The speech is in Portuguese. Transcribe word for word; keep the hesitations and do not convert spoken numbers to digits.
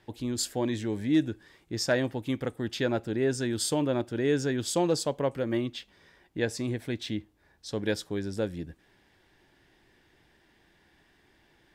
um pouquinho os fones de ouvido e sair um pouquinho para curtir a natureza e o som da natureza e o som da sua própria mente e assim refletir sobre as coisas da vida.